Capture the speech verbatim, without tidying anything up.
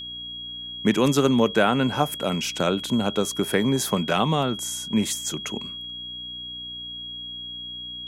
Mit unseren modernen Haftanstalten hat das Gefängnis von damals nichts zu tun.